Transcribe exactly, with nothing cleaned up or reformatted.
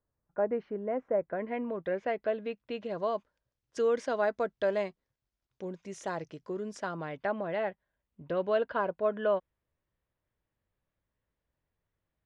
म्हाका दिशिल्लें second hand motorcycle विकती घेवप चड सवाय पडटलें, पूण ती सारकी करून सांबाळटा म्हळ्यार डबल खार पडलो.